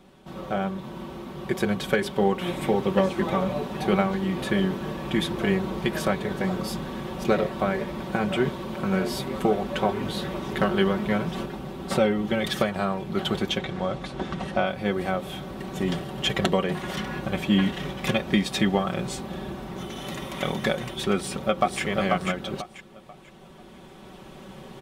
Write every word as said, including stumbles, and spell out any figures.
Um, it's an interface board for the Raspberry Pi to allow you to do some pretty exciting things. It's led up by Andrew, and there's four Toms currently working on it. So we're going to explain how the Twitter chicken works. Uh, here we have the chicken body, and if you connect these two wires, it will go. So there's a battery and a motor.